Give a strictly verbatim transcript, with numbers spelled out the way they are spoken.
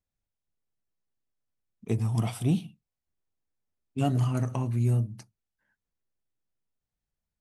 ايه ده، هو راح فري؟ يا نهار ابيض.